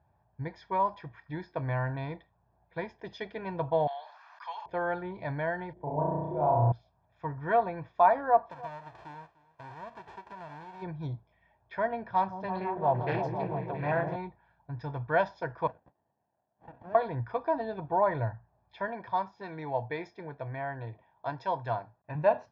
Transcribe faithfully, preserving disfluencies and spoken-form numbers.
Mix well to produce the marinade. Place the chicken in the bowl, coat thoroughly, and marinate for one to two hours. For grilling, fire up the barbecue and grill the chicken on medium heat, turning constantly while basting with the marinade until the breasts are cooked. For broiling, cook under the broiler, turning constantly while basting with the marinade until done. And that's